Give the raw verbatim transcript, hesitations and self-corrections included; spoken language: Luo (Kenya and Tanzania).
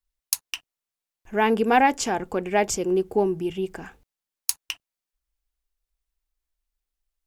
Rangi marachar kod rateng' ni kuom birika.